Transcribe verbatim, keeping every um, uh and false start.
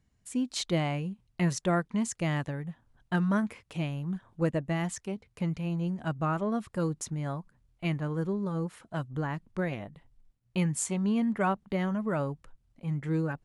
Each day, as darkness gathered, a monk came with a basket containing a bottle of goat's milk and a little loaf of black bread. And Simeon dropped down a rope and drew up